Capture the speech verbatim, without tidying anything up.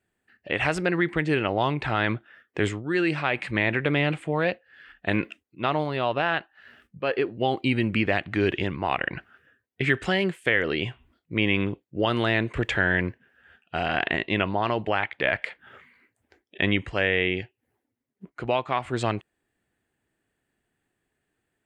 It hasn't been reprinted in a long time. There's really high commander demand for it. And not only all that, but it won't even be that good in Modern. If you're playing fairly, meaning one land per turn uh, in a mono black deck, and you play Cabal Coffers on